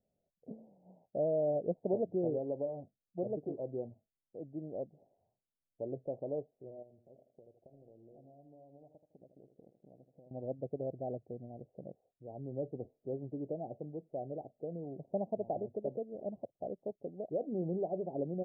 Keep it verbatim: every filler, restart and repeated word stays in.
آه بس بقول طب لك طب ايه. يلا بقى. بقول لك اديك ايه. القضية انا. اديني القدر. ولا انت خلاص آه، مش عايز تكمل ولا ايه؟ انا ما ما خدت الاكل لسه، بس معلش ما اتغدى كده وارجع لك تاني، معلش انا اسف. يا عم ماشي، بس لازم تيجي تاني عشان بص هنلعب تاني و... بس انا حاطط عليك كده وهنكسب. كده، انا حاطط عليك فكك بقى. يا ابني مين اللي عادت على مين؟